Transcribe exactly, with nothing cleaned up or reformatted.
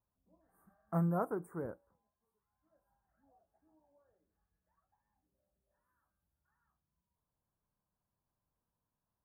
Another trip.